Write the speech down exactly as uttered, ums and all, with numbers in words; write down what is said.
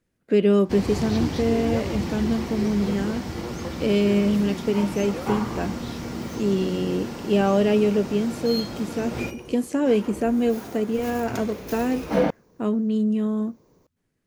pero precisamente estando en comunidad es una experiencia distinta. Y, y ahora yo lo pienso y quizás, quién sabe, quizás me gustaría adoptar a un niño